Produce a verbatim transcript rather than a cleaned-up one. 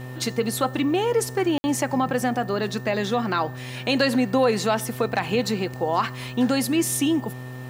teve sua primeira experiência como apresentadora de telejornal. Em dois mil e dois, Joyce foi para a Rede Record. Em dois mil e cinco,